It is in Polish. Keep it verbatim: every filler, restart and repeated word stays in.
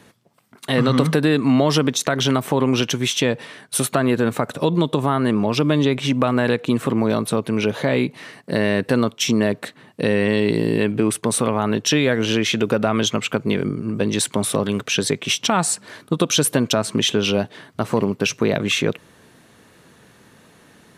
no mhm. to wtedy może być tak, że na forum rzeczywiście zostanie ten fakt odnotowany, może będzie jakiś banerek informujący o tym, że hej, ten odcinek był sponsorowany, czy jak jeżeli się dogadamy, że na przykład, nie wiem, będzie sponsoring przez jakiś czas, no to przez ten czas myślę, że na forum też pojawi się